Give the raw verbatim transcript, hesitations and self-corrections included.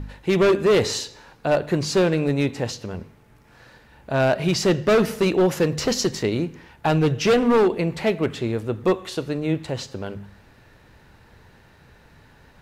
He wrote this uh, concerning the New Testament. Uh, he said, both the authenticity and the general integrity of the books of the New Testament